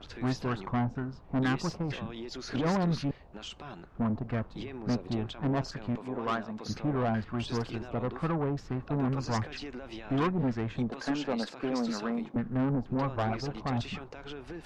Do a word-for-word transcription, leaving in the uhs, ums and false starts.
my first classes and applications, the O M G want to get to, make, use, and execute utilizing computerized resources that are put away safely on the blockchain. The organization depends on a scaling arrangement known as more viable classes.